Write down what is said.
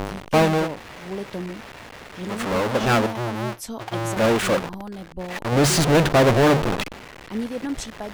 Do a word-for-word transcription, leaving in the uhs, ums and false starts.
Final. Kvůli tomu, že neví, co exaktního nebo ani v jednom případě